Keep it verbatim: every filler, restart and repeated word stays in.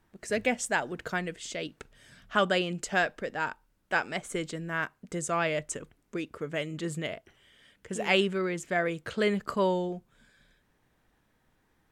Because I guess that would kind of shape how they interpret that that message and that desire to wreak revenge, isn't it? Because yeah. Ava is very clinical.